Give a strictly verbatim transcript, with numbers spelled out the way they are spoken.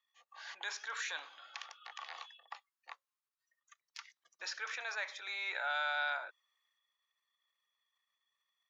description. Description is actually uh,